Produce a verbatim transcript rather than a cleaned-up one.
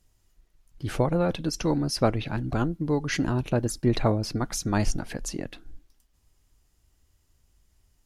Die Vorderseite des Turmes war durch einen brandenburgischen Adler des Bildhauers Max Meißner verziert.